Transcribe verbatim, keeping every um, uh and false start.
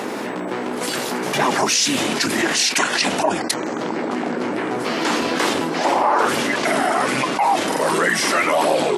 Now proceed to the extraction point. I am operational.